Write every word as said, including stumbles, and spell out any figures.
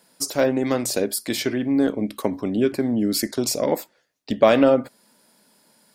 Teilnehmern selbst geschriebene und komponierte Musicals auf, die beinahe